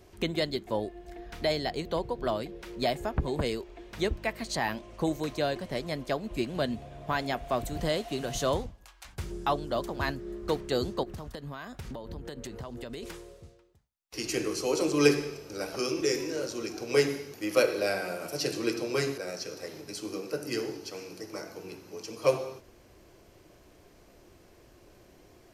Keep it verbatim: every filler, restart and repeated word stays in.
kinh doanh dịch vụ. Đây là yếu tố cốt lõi, giải pháp hữu hiệu giúp các khách sạn, khu vui chơi có thể nhanh chóng chuyển mình, hòa nhập vào xu thế chuyển đổi số. Ông Đỗ Công Anh, Cục trưởng Cục Thông tin hóa, Bộ Thông tin Truyền thông cho biết. Thì chuyển đổi số trong du lịch là hướng đến du lịch thông minh. Vì vậy là phát triển du lịch thông minh là trở thành một cái xu hướng tất yếu trong cách mạng công nghiệp bốn chấm không.